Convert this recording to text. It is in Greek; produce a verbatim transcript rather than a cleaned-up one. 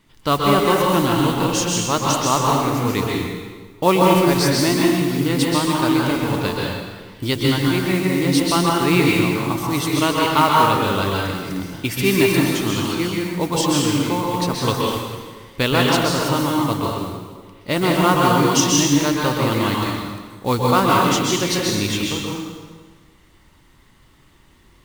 τα οποία δόθηκαν ανώτερους στους επιβάτες του άτομου λεωφορείου. Όλοι είναι ευχαριστημένοι και οι δουλειές πάνε καλύτερα από ποτέ. Για την ακρίβεια, οι δουλειές πάνε το ίδιο, αφού εισπράττει άτορα πελάτη. Η φήμη αυτού του ξενοδοχείου, όπως είναι λογικό, εξαπλώθηκε. Πελάτες καταφθάνουν από παντού. Ένα βράδυ όμως συνέβη κάτι το αδιανόητο. Ο υπάλληλος κοίταξε την είσοδο